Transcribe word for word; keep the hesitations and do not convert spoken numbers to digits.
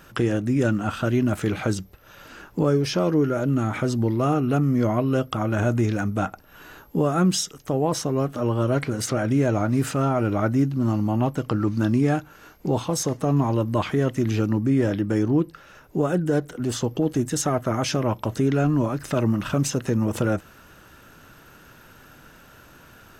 قياديا آخرين في الحزب. ويشار إلى أن حزب الله لم يعلق على هذه الأنباء. وأمس تواصلت الغارات الإسرائيلية العنيفة على العديد من المناطق اللبنانية وخاصة على الضاحية الجنوبية لبيروت، وأدت لسقوط تسعة عشر قتيلا وأكثر من خمسة وثلاثين